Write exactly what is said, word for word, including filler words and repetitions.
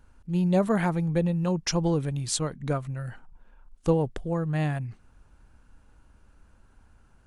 Me never having been in no trouble of any sort, governor, though a poor man.